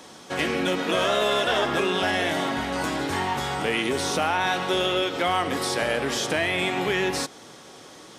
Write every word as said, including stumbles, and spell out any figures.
In the blood of the Lamb, lay aside the garments that are stained with